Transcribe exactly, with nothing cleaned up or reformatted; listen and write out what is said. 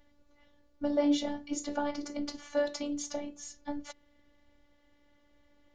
Malaysia is divided into thirteen states and